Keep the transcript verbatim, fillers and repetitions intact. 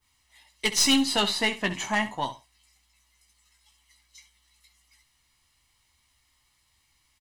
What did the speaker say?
It seemed so safe and tranquil.